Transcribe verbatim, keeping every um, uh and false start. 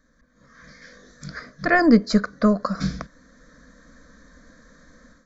тренды тик тока